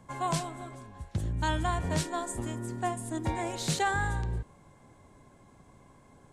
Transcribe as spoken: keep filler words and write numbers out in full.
My life has lost its fascination.